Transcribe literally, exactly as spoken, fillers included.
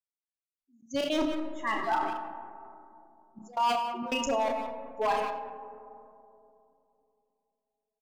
Z handle. The little boy.